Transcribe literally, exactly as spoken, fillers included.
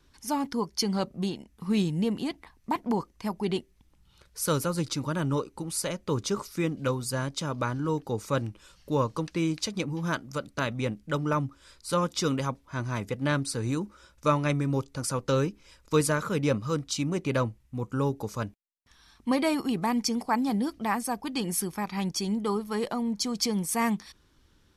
do thuộc trường hợp bị hủy niêm yết bắt buộc theo quy định. Sở Giao dịch Chứng khoán Hà Nội cũng sẽ tổ chức phiên đấu giá chào bán lô cổ phần của công ty trách nhiệm hữu hạn vận tải biển Đông Long do Trường Đại học Hàng hải Việt Nam sở hữu vào ngày mười một tháng sáu tới với giá khởi điểm hơn chín mươi tỷ đồng một lô cổ phần. Mới đây, Ủy ban Chứng khoán Nhà nước đã ra quyết định xử phạt hành chính đối với ông Chu Trường Giang,